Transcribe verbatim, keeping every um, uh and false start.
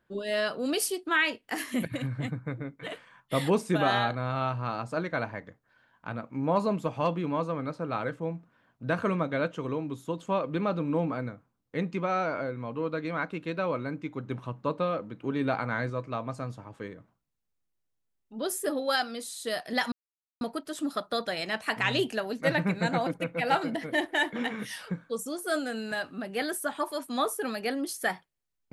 و... ومشيت معي. طب بصي ف بقى، انا هسألك على حاجة. انا معظم صحابي ومعظم الناس اللي عارفهم دخلوا مجالات شغلهم بالصدفة بما ضمنهم انا. انت بقى الموضوع ده جه معاكي كده، ولا انت كنت مخططة بتقولي لا انا عايزة اطلع مثلا صحفية؟ بص، هو مش لا، ما كنتش مخططة يعني، اضحك مم. عليك لو قلت لك ان انا قلت الكلام ده. خصوصا ان مجال الصحافة في مصر مجال مش سهل.